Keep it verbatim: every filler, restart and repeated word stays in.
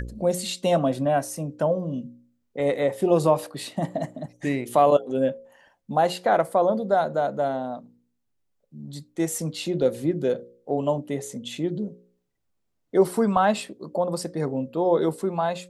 com esses temas, né, assim, tão é, é, filosóficos, falando, né? Mas, cara, falando da, da, da, de ter sentido a vida ou não ter sentido, eu fui mais, quando você perguntou, eu fui mais